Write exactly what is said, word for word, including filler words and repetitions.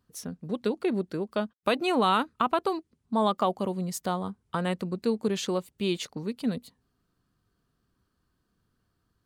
Бутылка и бутылка. Подняла, а потом молока у коровы не стало. Она эту бутылку решила в печку выкинуть.